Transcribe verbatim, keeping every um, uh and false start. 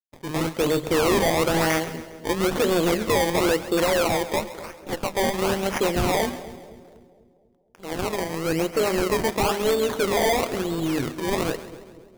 y lo que era, era en ese momento una lectura de arte, me estaba muy emocionada. Bueno, en este momento me estaba muy emocionada y bueno,